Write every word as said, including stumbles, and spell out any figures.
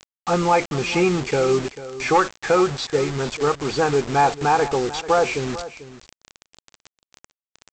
Unlike machine code, short code statements represented mathematical expressions